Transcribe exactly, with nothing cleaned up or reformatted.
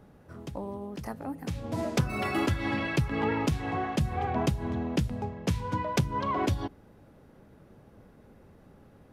وتابعونا.